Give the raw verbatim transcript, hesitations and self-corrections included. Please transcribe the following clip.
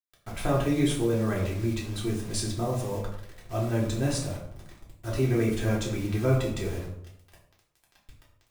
and found her useful in arranging meetings with Missus Malthorpe, unknown to Nesta, and he believed her to be devoted to him.